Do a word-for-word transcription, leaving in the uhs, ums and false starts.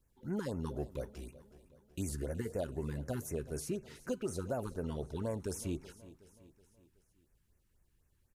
най-много пъти. Изградете аргументацията си, като задавате на опонента си